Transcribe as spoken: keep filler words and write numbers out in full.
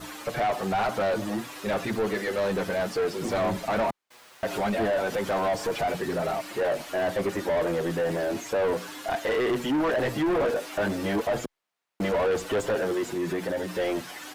path from that, but mm-hmm. you know, people will give you a million different answers, and mm-hmm. so I don't have one yet, yeah. and I think that we're all still trying to figure that out. Yeah, and I think it's evolving every day, man. So uh, if you were, and if you were like a new, a new artist, just starting to release music and everything,